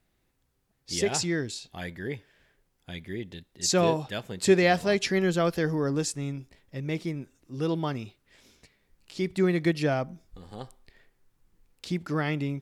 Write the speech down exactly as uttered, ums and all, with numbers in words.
Six yeah, years. I agree. I agree. It, it, so it definitely to the athletic trainers out there who are listening and making little money, keep doing a good job. Uh-huh. Keep grinding.